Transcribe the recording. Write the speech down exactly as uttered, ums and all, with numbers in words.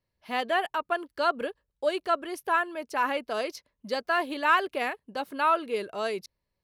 हैदर अपन कब्र ओहि कब्रिस्तानमे चाहैत अछि जतय हिलालकेँ दफनाओल गेल अछि।